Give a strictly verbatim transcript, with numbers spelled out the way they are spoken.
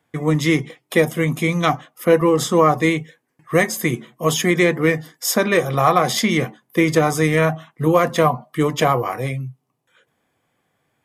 ဝန်ကြီး Catherine King က Federal အစိုးရသည် Rex သည် Australia တွင်ဆက်လက်အလားအလာရှိရန်သေချာစေရန်လိုအပ်ကြောင်းပြောကြားပါတယ်။